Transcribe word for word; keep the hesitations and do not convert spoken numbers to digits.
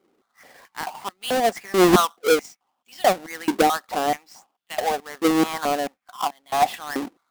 Uh, for me, what's going to help is these are really dark times that we're living in on a on a national and